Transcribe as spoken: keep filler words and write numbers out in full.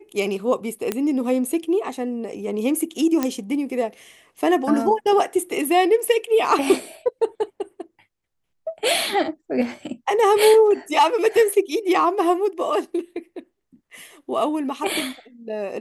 يعني هو بيستأذني انه هيمسكني، عشان يعني هيمسك ايدي وهيشدني وكده يعني. فانا بقول له هو اه. ده وقت استئذان، امسكني يا عم. انا هموت يا عم، ما تمسك ايدي يا عم، هموت بقول. واول ما حط ال- ال-